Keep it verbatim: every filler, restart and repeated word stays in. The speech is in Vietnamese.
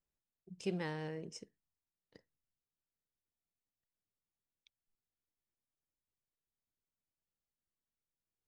khi mà